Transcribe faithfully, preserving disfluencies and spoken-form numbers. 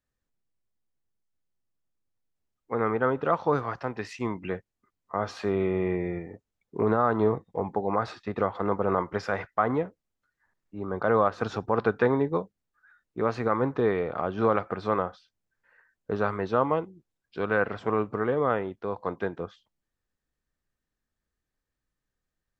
Bueno, mira, mi trabajo es bastante simple. Hace un año o un poco más estoy trabajando para una empresa de España y me encargo de hacer soporte técnico y básicamente ayudo a las personas. Ellas me llaman, yo les resuelvo el problema y todos contentos.